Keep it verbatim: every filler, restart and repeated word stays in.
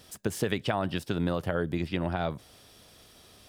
specific challenges to the military because you don't have